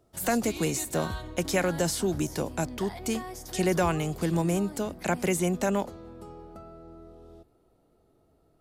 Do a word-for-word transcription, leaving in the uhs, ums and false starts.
Nonostante questo, è chiaro da subito a tutti che le donne in quel momento rappresentano